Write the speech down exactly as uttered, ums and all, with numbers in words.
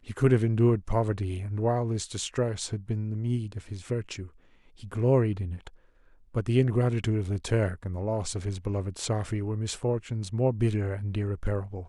He could have endured poverty, and while this distress had been the meed of his virtue, he gloried in it. But the ingratitude of the Turk and the loss of his beloved Safie were misfortunes more bitter and irreparable.